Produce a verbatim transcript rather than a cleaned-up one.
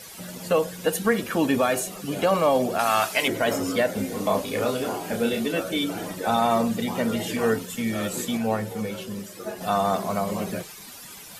So that's a pretty cool device. We don't know uh, any prices yet about the availability, um, but you can be sure to see more information uh, on our YouTube.